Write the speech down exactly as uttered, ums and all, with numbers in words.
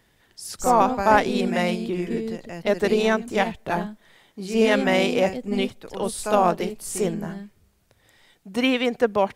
Skapa i mig, Gud, ett rent hjärta. Ge mig ett nytt och stadigt sinne. Driv inte bort